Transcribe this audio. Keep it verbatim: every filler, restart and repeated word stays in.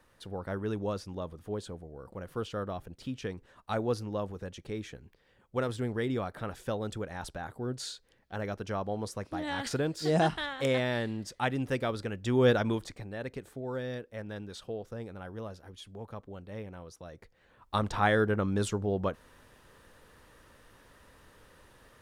work. I really was in love with voiceover work. When I first started off in teaching, I was in love with education. When I was doing radio, I kind of fell into it ass backwards, and I got the job almost like by yeah. accident. Yeah. And I didn't think I was going to do it. I moved to Connecticut for it, and then this whole thing, and then I realized I just woke up one day and I was like, I'm tired and I'm miserable, but